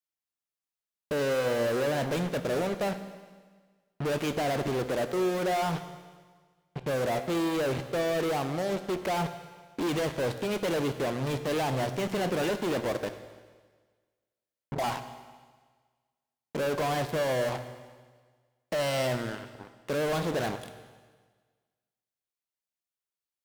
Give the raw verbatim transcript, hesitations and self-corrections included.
Eh, voy a dar veinte preguntas. Voy a quitar arte y literatura, geografía, historia, música y de esos, cine y televisión, miscelánea, ciencia, naturaleza y deporte. Buah. Creo que con eso... Eh, creo que con eso tenemos.